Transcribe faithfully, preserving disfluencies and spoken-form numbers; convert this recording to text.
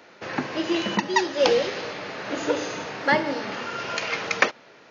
This is B J. This is Bunny.